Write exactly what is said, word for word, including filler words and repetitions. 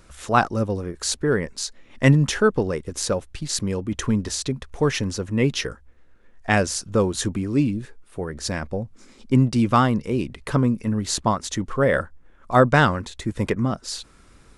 flat level of experience and interpolate itself piecemeal between distinct portions of nature, as those who believe, for example, in divine aid coming in response to prayer, are bound to think it must.